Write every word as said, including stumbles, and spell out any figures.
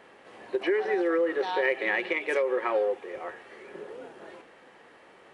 The jerseys are really distracting. I can't get over how old they are.